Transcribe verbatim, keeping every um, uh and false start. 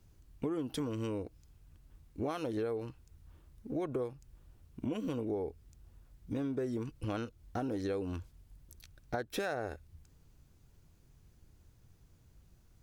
morentum ho wano yerewo wodo muhun wo membe yim hwan ano yerewo atwa